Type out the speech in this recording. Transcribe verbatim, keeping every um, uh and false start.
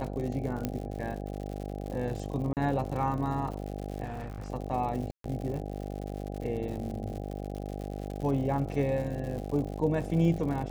quelle giganti, perché eh, secondo me la trama è stata incredibile e poi anche poi come è finito mi ha